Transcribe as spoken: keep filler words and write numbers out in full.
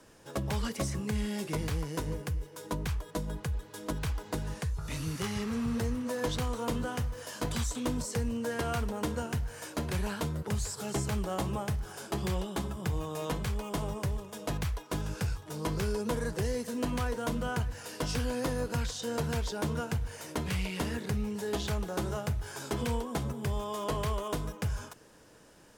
어디서 내게 Pendemin mende жалғанда Досым сенде арманда Бірақ босқа сандалма Бұл өмірдегі майданда Жүрек ашық әр жанға Мейірімді жандарға